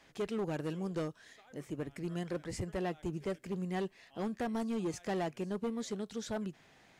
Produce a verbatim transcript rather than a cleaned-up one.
cualquier lugar del mundo. El cibercrimen representa la actividad criminal a un tamaño y escala que no vemos en otros ámbitos.